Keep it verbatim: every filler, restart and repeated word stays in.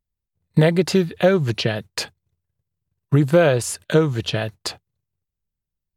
Negative overjet. Reverse overjet.